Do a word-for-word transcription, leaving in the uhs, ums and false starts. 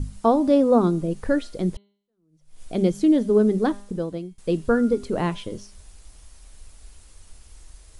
All day long they cursed and threw stones, and as soon as the women left the building, they burned it to ashes.